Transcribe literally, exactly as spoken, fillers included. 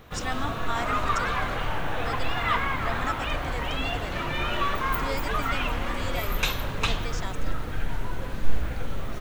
ശ്രമം ആരംഭിച്ചിരിക്കുന്നു. ഉപഗ്രഹങ്ങൾ ഭ്രമണപഥത്തിലെത്തുന്നതുവരെ ഉദ്വേഗത്തിൻ്റെ മുൾമുനയിലായിരുന്നു ഇവിടുത്തെ ശാസ്ത്രജ്ഞർ.